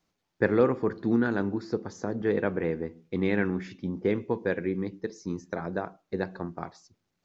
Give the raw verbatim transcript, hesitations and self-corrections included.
Per loro fortuna l'angusto passaggio era breve, e ne erano usciti in tempo per rimettersi in strada ed accamparsi.